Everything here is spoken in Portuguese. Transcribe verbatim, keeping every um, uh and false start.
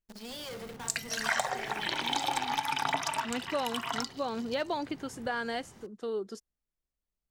dias, ele passa geralmente. Muito bom, muito bom. E é bom que tu se dá, né? Tu, tu, tu